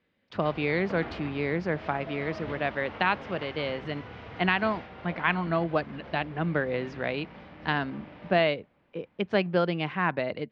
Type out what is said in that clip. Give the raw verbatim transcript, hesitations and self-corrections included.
twelve years or two years or five years or whatever, that's what it is, and and I don't like, I don't know what n that number is, right? Um, but it it's like building a habit, it